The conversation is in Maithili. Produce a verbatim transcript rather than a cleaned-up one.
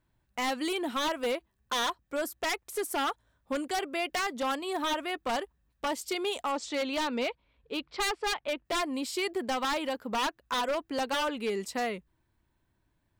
एवलिन हार्वे आ प्रोस्पेक्टसँ हुनकर बेटा जॉनी हार्वे पर पश्चिमी ऑस्ट्रेलियामे इच्छासँ एकटा निषिद्ध दवाइ रखबाक आरोप लगाओल गेल छै।